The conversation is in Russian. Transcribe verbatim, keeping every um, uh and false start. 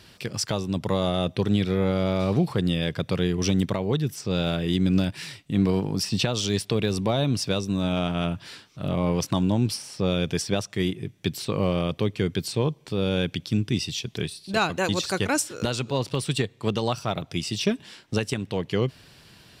сказано про турнир в Ухане, который уже не проводится. Именно сейчас же история с Баем связана в основном с этой связкой пятьсот, Токио пятьсот, Пекин тысяча. То есть да, да, вот как раз... Даже, по, по сути, Гвадалахара тысяча, затем Токио.